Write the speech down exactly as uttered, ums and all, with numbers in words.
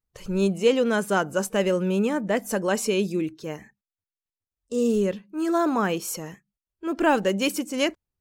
Неделю назад заставил меня дать согласие Юльке. «Ир, не ломайся. Ну правда, десять лет